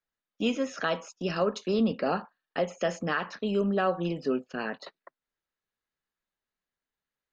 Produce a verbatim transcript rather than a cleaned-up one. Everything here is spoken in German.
Dieses reizt die Haut weniger als das Natriumlaurylsulfat.